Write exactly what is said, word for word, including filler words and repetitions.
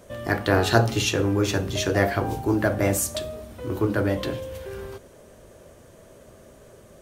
একটা সাদৃশ্য এবং বৈসাদৃশ্য দেখাবো, কোনটা বেস্ট কোনটা বেটার।